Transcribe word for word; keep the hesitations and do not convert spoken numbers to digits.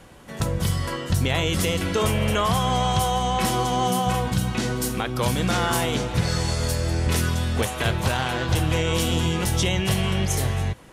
Mi hai detto no, ma come mai questa fragile innocenza